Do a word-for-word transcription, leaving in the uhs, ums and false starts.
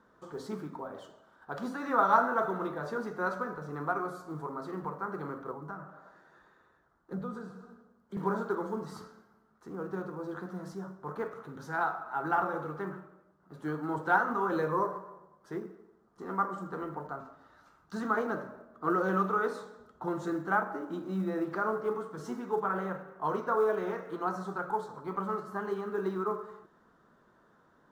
específico a eso. Aquí estoy divagando en la comunicación, si te das cuenta, sin embargo es información importante que me preguntaron. Entonces, y por eso te confundes. Sí, ahorita yo te puedo decir qué te decía. ¿Por qué? Porque empecé a hablar de otro tema. Estoy mostrando el error, ¿sí? Sin embargo es un tema importante. Entonces imagínate, el otro es concentrarte y, y dedicar un tiempo específico para leer. Ahorita voy a leer y no haces otra cosa, porque hay personas que están leyendo el libro